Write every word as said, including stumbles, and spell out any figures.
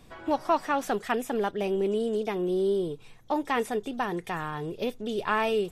หัวข้อข่าวสำคัญสำหรับแรงมื้อนี้นี้ดังนี้องค์การสันติบาลกลาง เอฟ บี ไอ